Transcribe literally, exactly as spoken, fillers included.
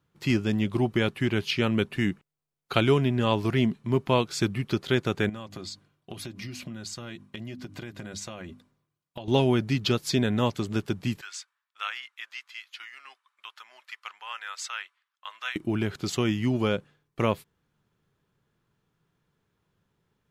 ti dhe një grupi atyre që janë me ty, kaloni në adhurim më pak se dy të tretat e natës, ose gjysmën e saj e një të tretën e saj. Allahu e di gjatësinë e natës dhe të ditës, dhe ai e diti që ju nuk do të mund t'i përmbani asaj, andaj u lehtësoi juve, pra